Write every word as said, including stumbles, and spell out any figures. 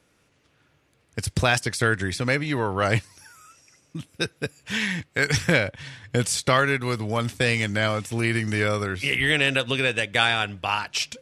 It's plastic surgery. So maybe you were right. it, it started with one thing and now it's leading the others. Yeah, you're going to end up looking at that guy on Botched